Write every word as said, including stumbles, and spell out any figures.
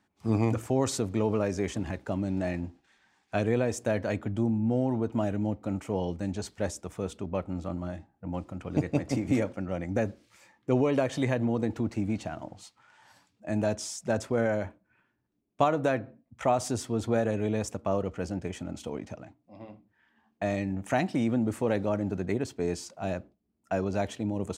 Mm-hmm. The force of globalization had come in, and I realized that I could do more with my remote control than just press the first two buttons on my remote control to get my T V up and running. That the world actually had more than two T V channels. And that's that's where part of that process was where I realized the power of presentation and storytelling. Mm-hmm. And frankly, even before I got into the data space, I, I was actually more of a